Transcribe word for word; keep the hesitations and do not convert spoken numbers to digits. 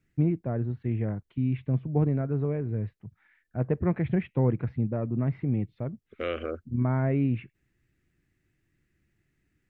militares, ou seja, que estão subordinadas ao exército. Até por uma questão histórica, assim, da, do nascimento, sabe? Aham. Mas